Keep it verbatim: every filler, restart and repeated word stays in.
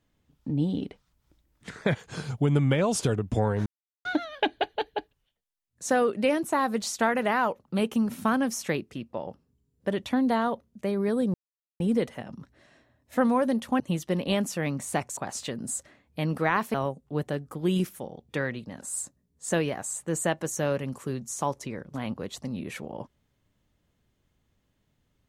need. When the mail started pouring. So Dan Savage started out making fun of straight people, but it turned out they really needed him. For more than twenty, he's been answering sex questions and graphic with a gleeful dirtiness. So yes, this episode includes saltier language than usual.